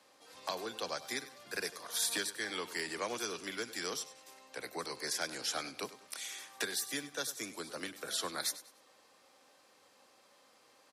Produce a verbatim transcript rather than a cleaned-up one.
ha vuelto a batir récords. Y es que en lo que llevamos de dos mil veintidós, te recuerdo que es año santo, trescientas cincuenta mil personas